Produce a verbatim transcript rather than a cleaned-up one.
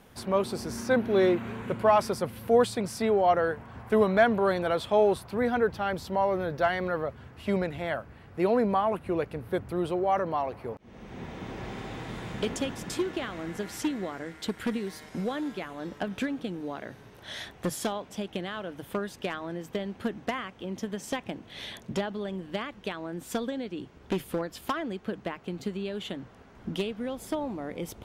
Osmosis is simply the process of forcing seawater through a membrane that has holes three hundred times smaller than the diameter of a human hair. The only molecule it can fit through is a water molecule. It takes two gallons of seawater to produce one gallon of drinking water. The salt taken out of the first gallon is then put back into the second, doubling that gallon's salinity before it's finally put back into the ocean. Gabriel Solmer is